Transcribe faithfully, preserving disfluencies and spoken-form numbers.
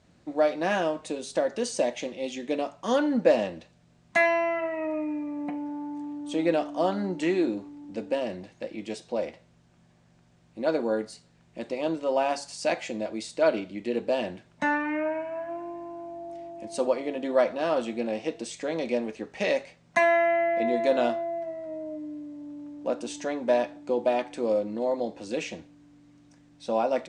right now, to start this section, is you're going to unbend. So you're going to undo the bend that you just played. In other words, at the end of the last section that we studied, you did a bend. And so what you're going to do right now is you're going to hit the string again with your pick, and you're going to let the string back go back to a normal position. So I like to